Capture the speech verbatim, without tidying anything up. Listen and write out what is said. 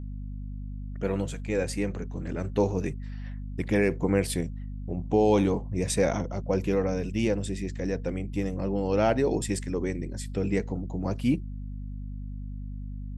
pero uno se queda siempre con el antojo de, de querer comerse un pollo, ya sea a, a cualquier hora del día. No sé si es que allá también tienen algún horario o si es que lo venden así todo el día como, como aquí.